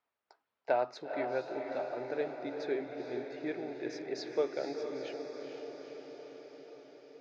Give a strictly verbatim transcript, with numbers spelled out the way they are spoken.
Dazu gehört unter anderem die zur Implementierung des Ess-Vorgangs in